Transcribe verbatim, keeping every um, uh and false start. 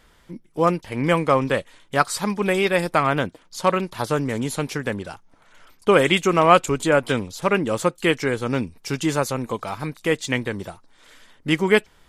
원 백 명 가운데 약 삼분의 일에 해당하는 서른다섯 명이 선출됩니다. 또 애리조나와 조지아 등 서른여섯 개 주에서는 주지사 선거가 함께 진행됩니다. 미국의